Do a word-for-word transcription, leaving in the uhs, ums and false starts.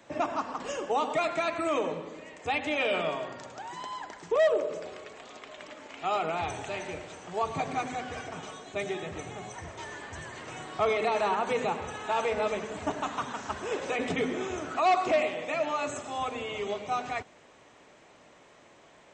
Wakaka crew, thank you. Woo! All right, thank you. Wakaka, thank you, thank you. Okay, dah, dah, habis dah, dah habis, dah habis. Thank you. Okay, that was for the Wakaka.